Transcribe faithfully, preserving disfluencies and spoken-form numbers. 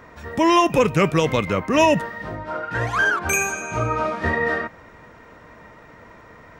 Plopperde, plopperde, plop.